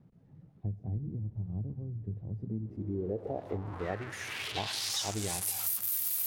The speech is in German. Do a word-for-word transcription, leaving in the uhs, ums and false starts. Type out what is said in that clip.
Als eine ihrer Paraderollen gilt außerdem die Violetta in Verdis La Traviata.